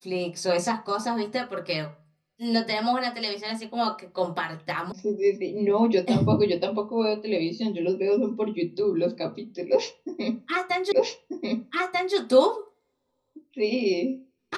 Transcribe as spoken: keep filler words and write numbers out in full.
Netflix o esas cosas, ¿viste? Porque no tenemos una televisión así como que compartamos. Sí, sí, sí. No, yo tampoco, yo tampoco veo televisión, yo los veo son por YouTube, los capítulos. Ah, está en, Yu- ah, está en YouTube. Sí.